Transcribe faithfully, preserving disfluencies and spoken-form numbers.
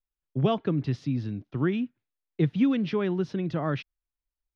Welcome to Season three. If you enjoy listening to our show,